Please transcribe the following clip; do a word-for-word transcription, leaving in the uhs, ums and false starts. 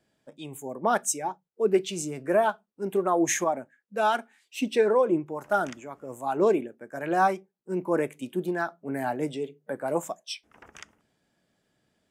informația, o decizie grea într-una ușoară, dar și ce rol important joacă valorile pe care le ai în corectitudinea unei alegeri pe care o faci.